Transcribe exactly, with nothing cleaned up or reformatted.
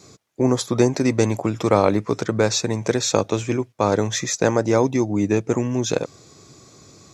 Uno studente di beni culturali potrebbe essere interessato a sviluppare un sistema di audioguide per un museo.